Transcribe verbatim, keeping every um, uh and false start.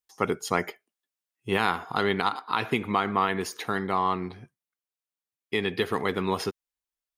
but it's like, yeah, I mean, I, I think my mind is turned on in a different way than Melissa's.